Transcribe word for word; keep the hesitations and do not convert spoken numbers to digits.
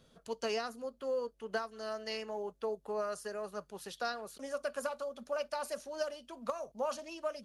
По Таязмото отдавна не е имало толкова сериозна посещаемост. За наказателното поле Тасев удар и тук гол. Може ли, има ли?